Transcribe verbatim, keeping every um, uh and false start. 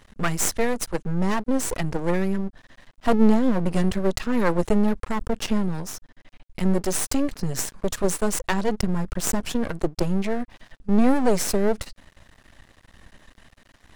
my spirits with madness and delirium had now begun to retire within their proper channels, and the distinctness which was thus added to my perception of the danger merely served